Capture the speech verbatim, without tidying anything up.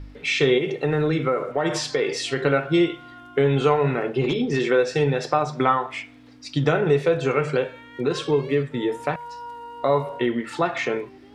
shade, and then leave a white space. Je vais colorier une zone grise et je vais laisser un espace blanche, ce qui donne l'effet du reflet. This will give the effect of a reflection